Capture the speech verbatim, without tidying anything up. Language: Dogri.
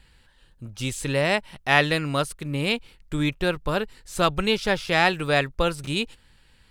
जिसलै एलन मस्क ने ट्विटर पर सभनें शा शैल डेवलपर्स गी